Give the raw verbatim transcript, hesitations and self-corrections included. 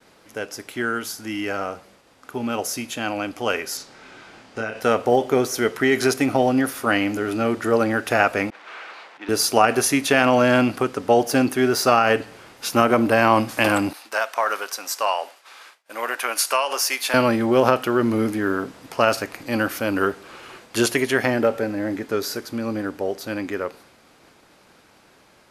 that secures the uh, cool metal C-channel in place. That uh, bolt goes through a pre-existing hole in your frame. There's no drilling or tapping. You just slide the C-channel in, put the bolts in through the side, snug them down, and that part of it's installed. In order to install the C-channel, you will have to remove your plastic inner fender just to get your hand up in there and get those six millimeter bolts in and get a